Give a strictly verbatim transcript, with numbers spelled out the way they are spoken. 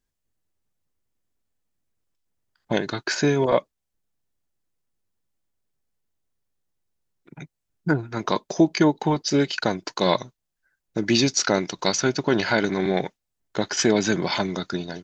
はい、学生は、うんなんか公共交通機関とか、美術館とか、そういうところに入るのも、学生は全部半額になり